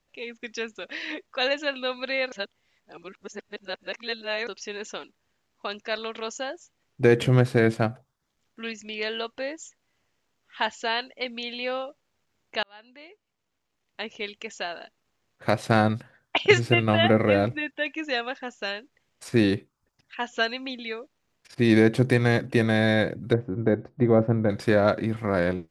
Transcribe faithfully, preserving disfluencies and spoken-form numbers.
¿Qué escucha esto? ¿Cuál es el nombre? Pues, las opciones son Juan Carlos Rosas, De hecho, me sé esa. Luis Miguel López, Hassan Emilio Cabande, Ángel Quesada. Hassan. Ese ¿Es es el neta? nombre ¿Es real. neta que se llama Hassan? Sí, Hassan Emilio. sí, de hecho tiene, tiene, de- de- digo, ascendencia israelí.